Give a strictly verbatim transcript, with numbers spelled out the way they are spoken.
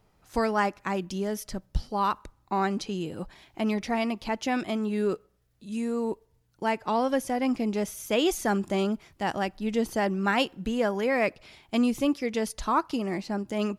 for like ideas to plop onto you, and you're trying to catch them, and you you like all of a sudden can just say something that, like you just said, might be a lyric, and you think you're just talking or something,